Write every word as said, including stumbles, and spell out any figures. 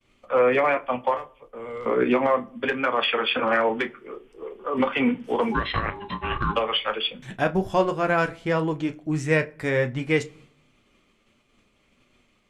Яңа яктан карап, яңа билимнәр ашырыш өчен ул бик мөһим урында дагышлар өчен. Ә бу халыкара археологик үзәк дигәч